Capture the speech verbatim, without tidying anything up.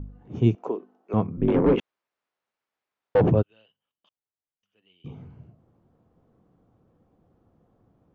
He could not be reached for further study.